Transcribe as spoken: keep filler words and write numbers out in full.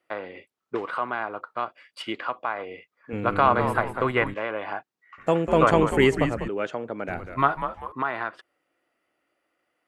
ไอ้ดูดเข้ามาแล้วก็ฉีดเข้าไปแล้วก็เอาไปใส่ตู้เย็นได้เลยฮะต้องต้องช่องฟรีซป่ะครับหรือว่าช่องธรรมดาไม่ไม่ครับ